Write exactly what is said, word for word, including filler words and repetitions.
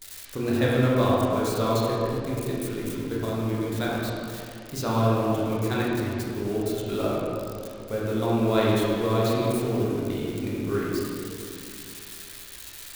From the heaven above, where stars kept peeping fitfully from behind moving clouds, his eye wandered mechanically to the waters below, where the long waves were rising and falling with the evening breeze.